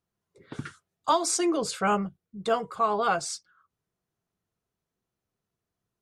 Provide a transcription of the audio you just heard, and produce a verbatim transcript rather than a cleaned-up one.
All singles from Don't Call Us!